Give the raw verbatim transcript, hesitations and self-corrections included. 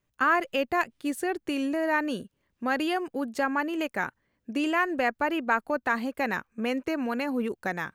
ᱟᱨ ᱮᱴᱟᱜ ᱠᱤᱥᱟᱹᱬ ᱛᱤᱨᱞᱟᱹ ᱨᱟᱹᱱᱤ ᱢᱚᱨᱤᱭᱚᱢᱼᱩᱡᱽᱼᱡᱟᱢᱟᱱᱤ ᱞᱮᱠᱟ ᱫᱤᱞᱼᱟᱱ ᱵᱮᱯᱟᱨᱤ ᱵᱟᱠᱚ ᱛᱟᱦᱮᱸ ᱠᱟᱱᱟ ᱢᱮᱱᱛᱮ ᱢᱚᱱᱮ ᱦᱩᱭᱩᱜ ᱠᱟᱱᱟ ᱾